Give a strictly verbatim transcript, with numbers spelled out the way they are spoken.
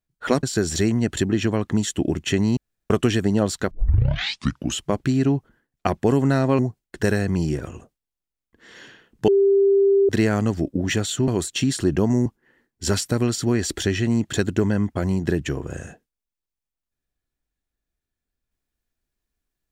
Chlap se zřejmě přibližoval k místu určení, protože vyňal z kapsy kus papíru a porovnával mu, které míjel. Po Adriánovu úžasu ho z čísly domů zastavil svoje spřežení před domem paní Dredgeové.